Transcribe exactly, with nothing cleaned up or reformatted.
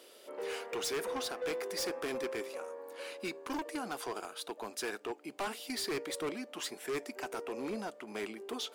Το ζεύγος απέκτησε πέντε παιδιά. Η πρώτη αναφορά στο κοντσέρτο υπάρχει σε επιστολή του συνθέτη κατά τον μήνα του Μέλιτος